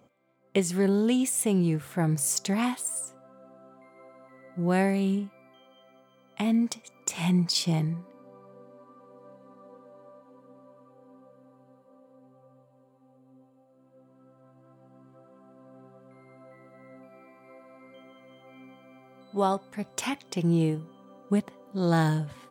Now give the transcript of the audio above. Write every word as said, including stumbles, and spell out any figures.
is releasing you from stress, worry, and tension. While protecting you with love.